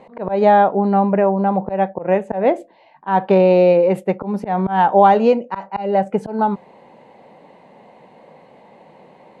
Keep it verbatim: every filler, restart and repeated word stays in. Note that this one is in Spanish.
que vaya un hombre o una mujer a correr, ¿sabes? A que, este, ¿cómo se llama? O alguien, a, a las que son mamás.